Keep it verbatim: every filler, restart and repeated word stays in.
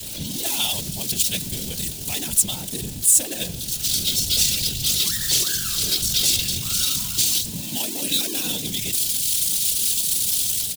Ja, und heute schmecken wir über den Weihnachtsmarkt in Celle. Moin, moin, Lala, wie geht's?